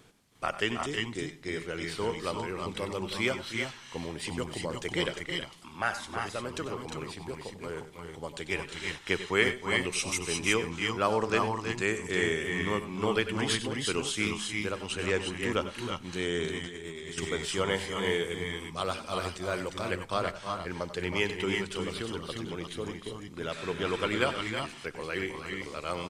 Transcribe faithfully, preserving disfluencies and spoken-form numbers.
patente que, que realizó la anterior Junta de Andalucía con municipios como Antequera, más concretamente con municipios como, eh, como Antequera, que fue cuando suspendió la orden de, eh, no, no de turismo, pero sí de la Consejería de Cultura, de, de subvenciones eh, a, las, a las entidades locales para el mantenimiento y restauración del patrimonio histórico de la propia localidad. Recordáis, recordarán